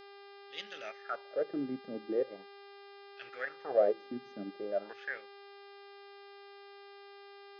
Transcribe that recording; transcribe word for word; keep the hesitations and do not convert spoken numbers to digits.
Lindelof had certainly told Levin, "I'm going to write you something on the show."